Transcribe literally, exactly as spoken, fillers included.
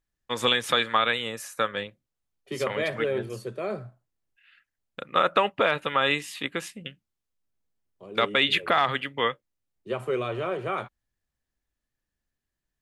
Os Lençóis Maranhenses também. Fica São muito perto de onde bonitos. você tá? Não é tão perto, mas fica assim. Olha Dá aí pra ir que de legal. carro, de boa. Já foi lá já? Já?